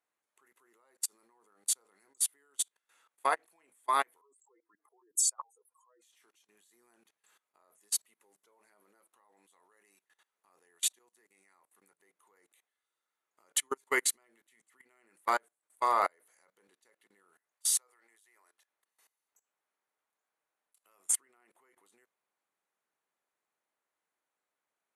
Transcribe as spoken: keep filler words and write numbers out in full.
pretty, pretty lights in the northern and southern hemispheres. five point five earthquake reported south of Christchurch, New Zealand. Uh, these people don't have enough problems already. Uh, they are still digging out from the big quake. Uh, two earthquakes magnitude three point nine and five point five have been detected near southern New Zealand. Uh, the three point nine quake was near